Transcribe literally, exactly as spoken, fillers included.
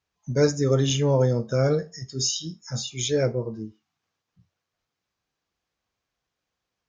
Base des religions orientales est aussi un sujet abordé.